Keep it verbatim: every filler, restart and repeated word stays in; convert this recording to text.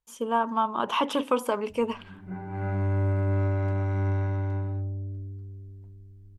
بس لا، ما ما اتحدش الفرصة قبل كده.